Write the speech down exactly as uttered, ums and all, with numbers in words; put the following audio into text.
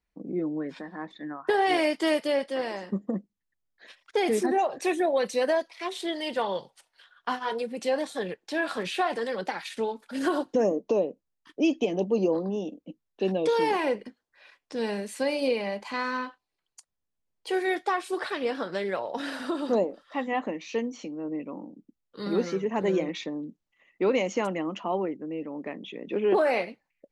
韵味在他身上。对对对对对，其实就是我觉得他是那种啊，你会觉得很就是很帅的那种大叔。对对，一点都不油腻，真的是。对对，所以他就是大叔看着也很温柔。对，看起来很深情的那种，尤其是他的眼神。嗯嗯有点像梁朝伟的那种感觉，就是对